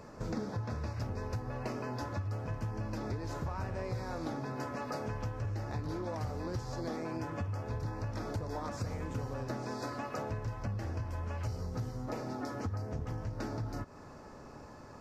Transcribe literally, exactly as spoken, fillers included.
It is five A M and you are listening to Los Angeles.